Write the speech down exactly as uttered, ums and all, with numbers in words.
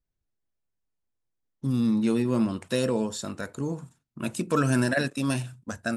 Mm, yo vivo en Montero, Santa Cruz. Aquí por lo general el clima es bastante